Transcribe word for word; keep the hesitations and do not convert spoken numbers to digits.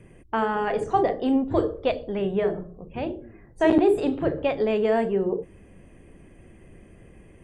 uh, it's called the input get layer, okay? So in this input get layer, you